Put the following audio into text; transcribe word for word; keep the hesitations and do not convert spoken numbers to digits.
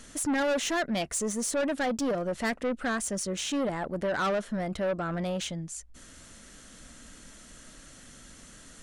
This mellow-sharp mix is the sort of ideal the factory processors shoot at with their olive pimento abominations.